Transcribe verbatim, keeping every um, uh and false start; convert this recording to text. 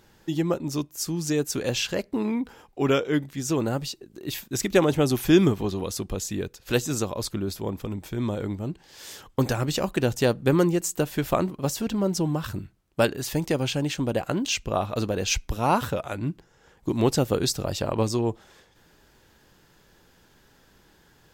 jemanden so zu sehr zu erschrecken oder irgendwie so. Und dann habe ich, ich, es gibt ja manchmal so Filme, wo sowas so passiert. Vielleicht ist es auch ausgelöst worden von einem Film mal irgendwann. Und da habe ich auch gedacht, ja, wenn man jetzt dafür verantwortlich, was würde man so machen? Weil es fängt ja wahrscheinlich schon bei der Ansprache, also bei der Sprache an. Gut, Mozart war Österreicher, aber so